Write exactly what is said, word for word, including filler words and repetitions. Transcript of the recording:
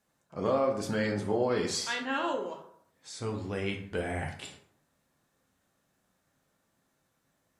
I love this man's voice. I know. So laid back.